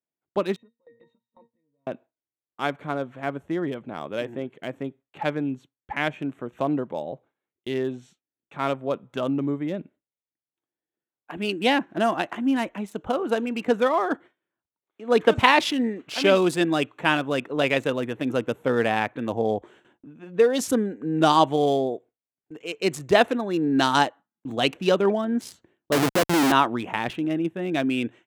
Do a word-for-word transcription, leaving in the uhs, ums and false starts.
But it's just like it's just something that I've kind of have a theory of now that I Mhm. think I think Kevin's passion for Thunderball is kind of what done the movie in. I mean, yeah, no, I I mean, I I suppose, I mean, because there are like, the 'Cause passion I mean shows in, like, kind of like like I said, like, the things like the third act and the whole th there is some novel i it's definitely not like the other ones, like, it's definitely not rehashing anything, I mean,